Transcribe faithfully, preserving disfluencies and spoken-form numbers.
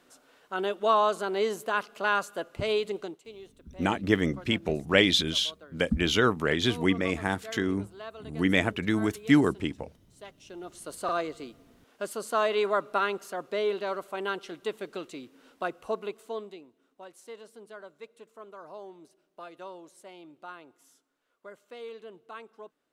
And it was and is that class that paid and continues to pay. Not giving people raises that deserve raises, we may have to we may have to do with fewer people. Section of society, a society where banks are bailed out of financial difficulty by public funding, while citizens are evicted from their homes by those same banks, where failed and bankrupt